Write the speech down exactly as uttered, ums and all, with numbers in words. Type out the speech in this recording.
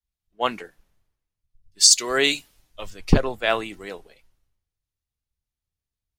Wonder: The Story of the Kettle Valley Railway.